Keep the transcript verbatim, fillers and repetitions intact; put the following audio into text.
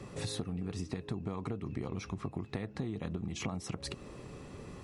profesor Univerziteta u Beogradu, Biološkog fakulteta i redovni član Srpske